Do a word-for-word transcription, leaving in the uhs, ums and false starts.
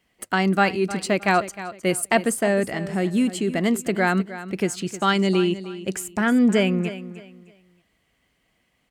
I invite you to check out this episode and her YouTube and Instagram because she's finally expanding